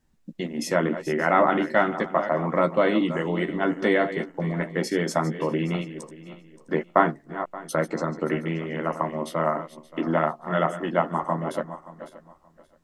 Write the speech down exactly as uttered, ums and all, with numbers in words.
iniciales, llegar a Alicante, pasar un rato ahí y luego irme al TEA, que es como una especie de Santorini de España, ¿no? Sabes que Santorini es la famosa isla, una de las islas más famosas.